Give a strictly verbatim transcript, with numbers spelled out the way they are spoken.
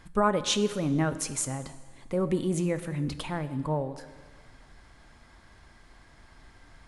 Brought it chiefly in notes, he said. They will be easier for him to carry than gold.